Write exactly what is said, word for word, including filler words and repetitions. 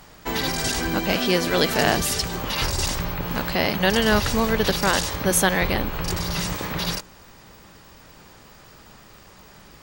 Okay, he is really fast. Okay, no, no, no, come over to the front, the center again.